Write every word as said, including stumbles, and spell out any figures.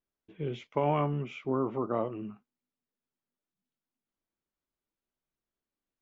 His poems were forgotten.